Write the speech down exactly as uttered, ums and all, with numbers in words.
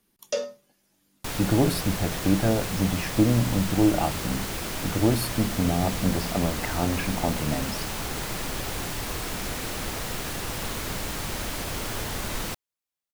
Die größten Vertreter sind die Spinnen- und Brüllaffen, die größten Primaten des amerikanischen Kontinents.